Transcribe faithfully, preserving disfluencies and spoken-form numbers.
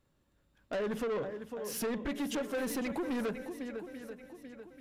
Aí ele falou, Aí ele falou sempre que te oferecerem comida. comida, comida, comida, comida.